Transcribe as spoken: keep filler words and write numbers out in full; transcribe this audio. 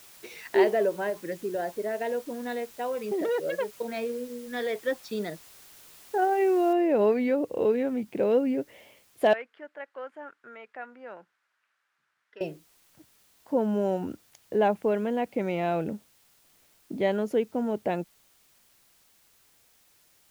Hágalo, mae, pero si lo va a hacer, hágalo con una letra bonita. Si vas a poner ahí unas letras chinas. Ay, mae, obvio, obvio, microbio. ¿Sabe qué otra cosa me cambió? ¿Qué? Como la forma en la que me hablo. Ya no soy como tan